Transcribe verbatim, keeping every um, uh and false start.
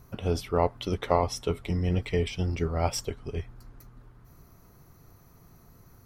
That has dropped the cost of communication drastically.